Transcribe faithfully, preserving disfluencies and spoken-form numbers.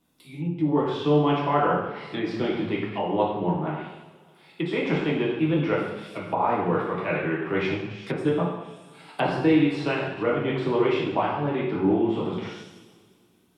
you need to work so much harder, and it's going to take a lot more money. It's interesting that even Drift, a byword for category creation, can slip up. As David said, revenue acceleration violated the rules of